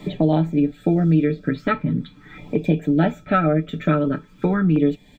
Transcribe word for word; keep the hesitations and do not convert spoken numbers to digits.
velocity of four meters per second, it takes less power to travel at four meters